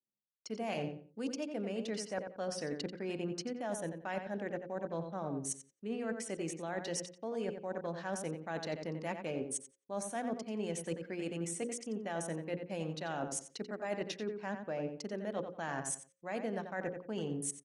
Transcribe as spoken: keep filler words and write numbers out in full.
Today, we take a major step closer to creating two thousand five hundred affordable homes, New York City's largest fully affordable housing project in decades, while simultaneously creating sixteen thousand good-paying jobs to provide a true pathway to the middle class, right in the heart of Queens,